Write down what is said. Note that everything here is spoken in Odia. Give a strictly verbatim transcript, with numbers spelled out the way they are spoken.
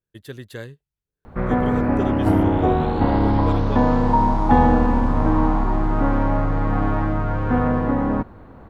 ଚାଲି ଯାଏ ଓ ବୃହତ୍ତର ବିଶ୍ୱକୁ ଅନୁଭବ କରିବାର